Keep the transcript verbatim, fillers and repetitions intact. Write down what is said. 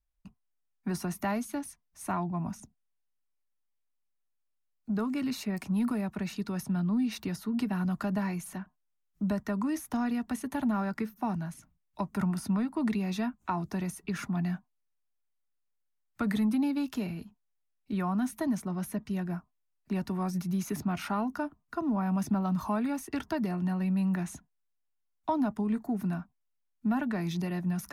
Visos teisės saugomos. Daugelis šioje knygoje aprašytų asmenų iš tiesų gyveno kadaise, bet tegu istorija pasitarnauja kaip fonas, o pirmus smuikų griežia autorės išmonė. Pagrindiniai veikėjai: Jonas Stanislavas Sapiega, Lietuvos didysis maršalka, kamuojamas melancholijos ir todėl nelaimingas. Ona Pauliukūvna, merga iš Derevnios